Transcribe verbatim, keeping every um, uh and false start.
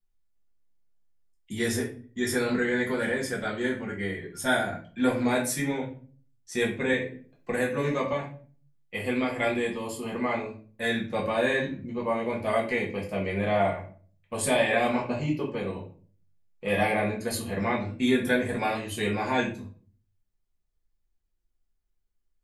Y ese, y ese nombre viene con herencia también, porque, o sea, los máximos siempre, por ejemplo, mi papá es el más grande de todos sus hermanos. El papá de él, mi papá me contaba que pues también era, o sea, era más bajito, pero era grande entre sus hermanos. Y entre mis hermanos yo soy el más alto.